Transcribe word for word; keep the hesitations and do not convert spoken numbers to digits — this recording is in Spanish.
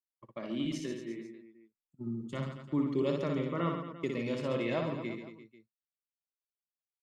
países, de muchas culturas también para que tenga esa variedad, porque